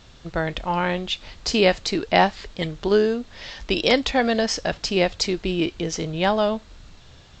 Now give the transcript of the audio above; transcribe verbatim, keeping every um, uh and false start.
burnt orange, T F two F in blue, the N terminus of T F two B is in yellow,